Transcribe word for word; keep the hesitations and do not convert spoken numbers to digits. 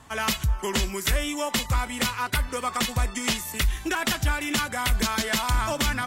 Olumuzeyi wokukabira akaddo bakakuba juisi ngata chali na gagaya obana